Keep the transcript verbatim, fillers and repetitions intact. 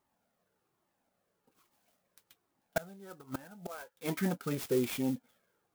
And then you have the Man in Black entering the police station,